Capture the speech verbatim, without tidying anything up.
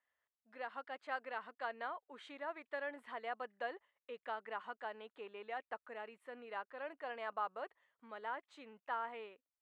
ग्राहकाच्या ग्राहकांना उशिरा वितरण झाल्याबद्दल एका ग्राहकाने केलेल्या तक्रारीचं निराकरण करण्याबाबत मला चिंता आहे.